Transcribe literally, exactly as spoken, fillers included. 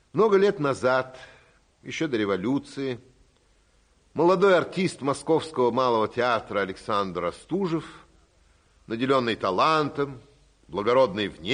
Много лет назад, еще до революции, молодой артист Московского малого театра Александр Остужев, наделенный талантом, благородной внешностью,